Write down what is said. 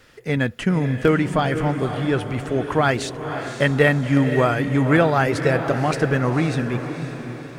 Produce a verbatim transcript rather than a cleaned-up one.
in a tomb thirty-five hundred years before Christ, and then you uh, you realize that there must have been a reason. Be-